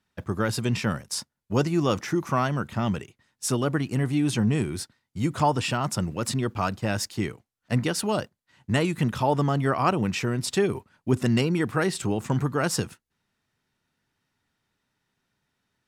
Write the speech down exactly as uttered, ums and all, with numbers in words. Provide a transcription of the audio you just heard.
At Progressive Insurance, whether you love true crime or comedy, celebrity interviews or news, you call the shots on what's in your podcast queue. And guess what? Now you can call them on your auto insurance too with the Name Your Price tool from Progressive.